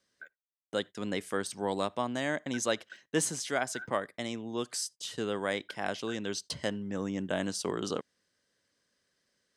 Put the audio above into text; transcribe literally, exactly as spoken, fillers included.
like when they first roll up on there, and he's like, "This is Jurassic Park," and he looks to the right casually, and there's ten million dinosaurs over.